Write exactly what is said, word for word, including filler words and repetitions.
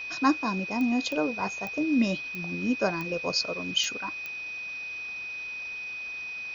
نفهمیدم اینا چرا وسط مهمونی دارن لباسا رو میشورن.